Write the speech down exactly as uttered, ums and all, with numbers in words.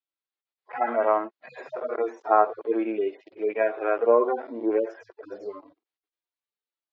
Cameron è stato arrestato per illeciti legati alla droga in diverse occasioni.